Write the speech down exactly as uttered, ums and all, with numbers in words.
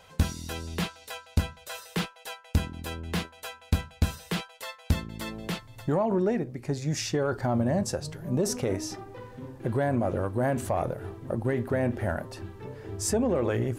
You're all related because you share a common ancestor. In this case, a grandmother or grandfather or great-grandparent. Similarly, if